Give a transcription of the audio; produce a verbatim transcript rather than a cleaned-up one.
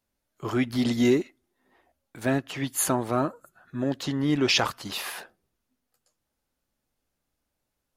Rue d'Illiers, vingt-huit, cent vingt Montigny-le-Chartif